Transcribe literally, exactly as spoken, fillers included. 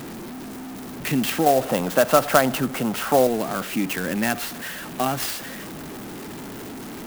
control things. That's us trying to control our future, and that's us